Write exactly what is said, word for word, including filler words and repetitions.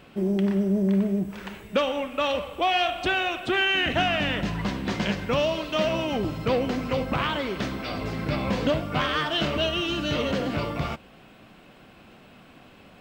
Ooh, no, no, one, two, three, hey! And no, no, no, nobody, no, no, nobody, baby.